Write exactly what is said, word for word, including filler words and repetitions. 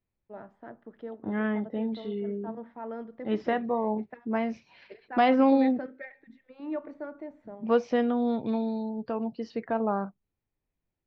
lá, sabe? Porque eu, eu Ah, prestava atenção no que eles entendi. estavam falando o tempo Isso é todo. bom. Eles estavam Mas, eles estavam mas ali não, conversando perto de mim e eu prestando atenção. você não, não, então não quis ficar lá.